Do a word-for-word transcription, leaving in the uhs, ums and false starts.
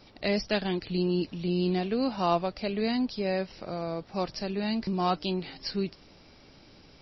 Էստեղանք լինելու, հավաքելու ենք եւ փորձելու ենք մագին ցույց